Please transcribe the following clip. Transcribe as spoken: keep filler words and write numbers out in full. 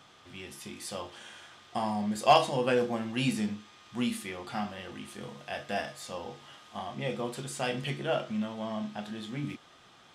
V S T. So um, it's also available in Reason refill, combinator refill at that. So um, yeah, go to the site and pick it up, you know, um, after this review.